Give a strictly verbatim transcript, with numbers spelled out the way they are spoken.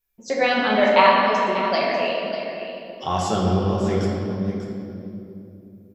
Instagram under at Christina Clarity. Awesome. Well, thanks.